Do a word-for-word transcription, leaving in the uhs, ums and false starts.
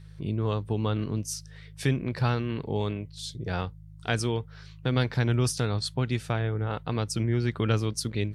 nur, wo man uns finden kann. Und ja, also wenn man keine Lust hat, auf Spotify oder Amazon Music oder so zu gehen,